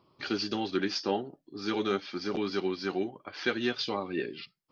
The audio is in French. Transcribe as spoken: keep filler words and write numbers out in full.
résidence de l'Estang, zéro neuf, zéro zéro zéro à Ferrières-sur-Ariège